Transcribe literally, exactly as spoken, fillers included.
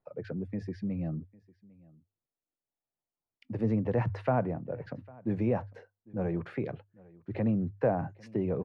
Liksom. Det finns liksom ingen... Det finns inget rättfärdigande. Liksom. Du vet när du har gjort fel. Du kan inte stiga upp